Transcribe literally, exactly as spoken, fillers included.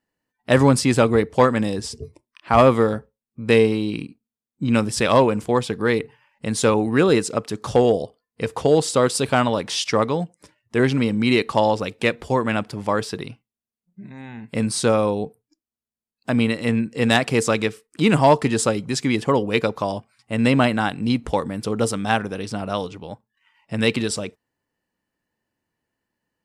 everyone sees how great Portman is. However, they, you know, they say, oh, and Force are great. And so really it's up to Cole. If Cole starts to kind of like struggle, there's going to be immediate calls like get Portman up to varsity. Mm. And so, I mean, in, in that case, like if Ian Hall could just like, this could be a total wake up call and they might not need Portman. So it doesn't matter that he's not eligible. And they could just like